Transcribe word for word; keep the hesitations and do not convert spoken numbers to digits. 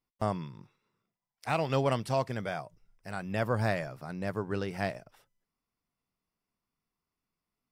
Um, I don't know what I'm talking about, and I never have. I never really have.